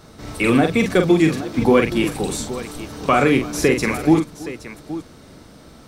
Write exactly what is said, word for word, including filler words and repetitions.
И у напитка будет горький вкус. Пары с этим вкусом.